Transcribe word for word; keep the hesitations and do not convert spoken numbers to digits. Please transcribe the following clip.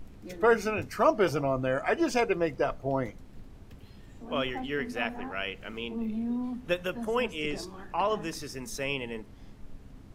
You know? President Trump isn't on there. I just had to make that point. Well, you're, you're exactly right. I mean, the, the point is, all of this is insane, and in,